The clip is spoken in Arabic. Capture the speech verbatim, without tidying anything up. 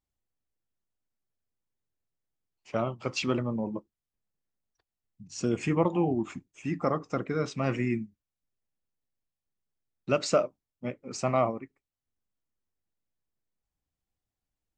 فعلا ما خدتش بالي منه والله. بس في برضه في, في كاركتر كده اسمها فين، لابسه. سنه هوريك.